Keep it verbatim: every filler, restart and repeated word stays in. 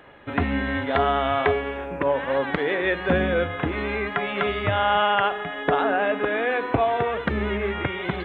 प्रिया मोहम्मद प्रिया तार कोहिरिया